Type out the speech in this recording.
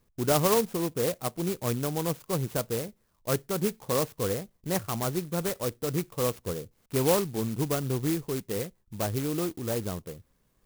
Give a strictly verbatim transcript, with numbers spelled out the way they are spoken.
উদাহৰণস্বৰূপে, আপুনি অন্যমনস্ক হিচাপে অত্যধিক খৰচ কৰে নে সামাজিকভাৱে অত্যধিক খৰচ কৰে, কেৱল বন্ধু-বান্ধৱীৰ সৈতে বাহিৰলৈ ওলাই যাওঁতে।